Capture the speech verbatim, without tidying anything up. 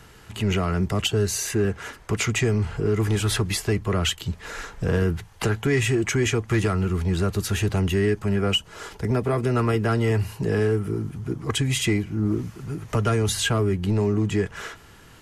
Takim żalem, patrzę z poczuciem również osobistej porażki. Traktuję się, czuję się odpowiedzialny również za to, co się tam dzieje, ponieważ tak naprawdę na Majdanie e, oczywiście padają strzały, giną ludzie,